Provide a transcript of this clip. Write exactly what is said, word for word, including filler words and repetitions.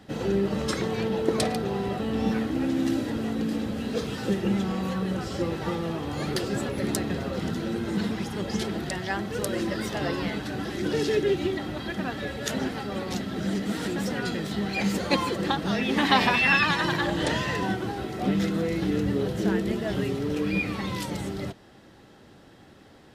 刚做了一个测验，他好厉害呀！转那个。